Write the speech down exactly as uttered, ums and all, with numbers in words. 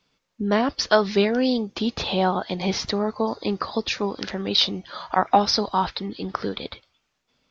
Maps of varying detail and historical and cultural information are also often included.